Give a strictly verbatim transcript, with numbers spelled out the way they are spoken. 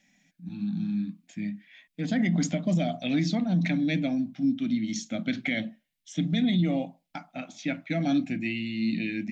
Mm, mm, sì. E sai che questa cosa risuona anche a me da un punto di vista, perché sebbene io ah, ah, sia più amante dei, eh,